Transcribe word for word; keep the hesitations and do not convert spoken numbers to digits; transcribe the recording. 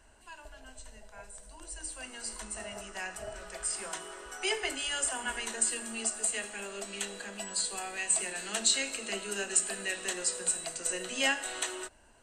Para una noche de paz, dulces sueños con serenidad y protección. Bienvenidos a una meditación muy especial para dormir un camino suave hacia la noche que te ayuda a desprenderte de los pensamientos del día.